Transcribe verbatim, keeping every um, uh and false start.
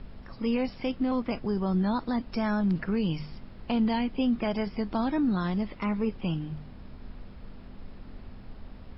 clear signal that we will not let down Greece, and I think that is the bottom line of everything.